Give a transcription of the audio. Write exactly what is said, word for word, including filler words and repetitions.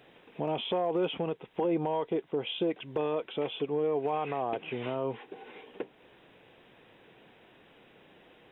when I saw this one at the flea market for six bucks, I said, well, why not, you know?